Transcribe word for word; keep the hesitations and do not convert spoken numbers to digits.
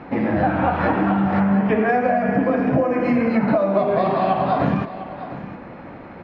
Can never have too much Portuguese in you, Coco.